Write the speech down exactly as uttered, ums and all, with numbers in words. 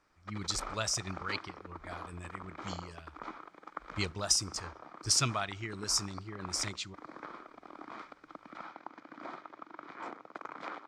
you would just bless it and break it, Lord God, and that it would be uh, be a blessing to, to somebody here listening here in the sanctuary.